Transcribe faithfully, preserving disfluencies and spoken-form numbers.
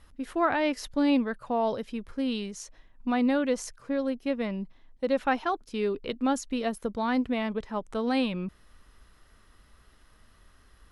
Before I explain recall, if you please, my notice clearly given that if I helped you, it must be as the blind man would help the lame.